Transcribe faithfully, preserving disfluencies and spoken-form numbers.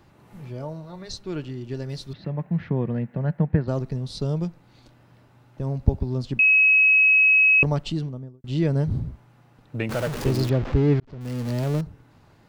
Já é uma mistura de, de elementos do samba com choro, né? Então não é tão pesado que nem o samba. Tem um pouco do lance de cromatismo na melodia, né? Bem característico. Coisas de arpejo também nela.